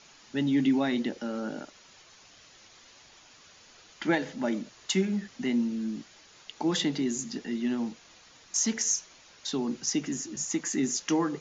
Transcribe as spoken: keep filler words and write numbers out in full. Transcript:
when you divide uh, twelve by two, then quotient is, you know, six. So six is six is stored